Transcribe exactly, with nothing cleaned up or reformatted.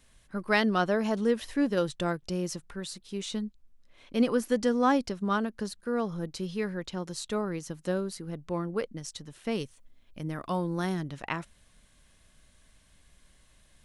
Her grandmother had lived through those dark days of persecution, and it was the delight of Monica's girlhood to hear her tell the stories of those who had borne witness to the faith in their own land of Africa.